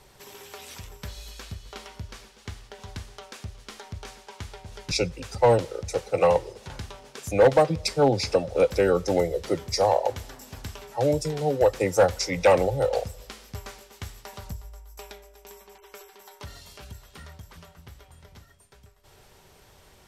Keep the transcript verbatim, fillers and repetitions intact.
Should be kinder to Konami. If nobody tells them that they are doing a good job, how will they know what they've actually done well?